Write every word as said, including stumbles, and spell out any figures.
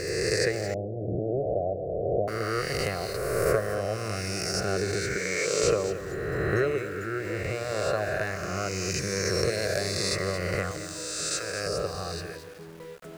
Safe. Yeah, from your own money. Uh, so, really, you pay yourself back money, which is your bank account. That's the positive.